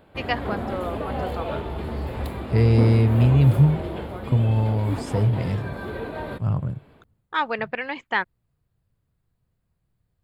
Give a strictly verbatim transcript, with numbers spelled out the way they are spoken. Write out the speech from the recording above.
Chicas, ¿cuánto, cuánto toman? Eh, mínimo como seis meses, más o menos. Ah, bueno, pero no es tanto.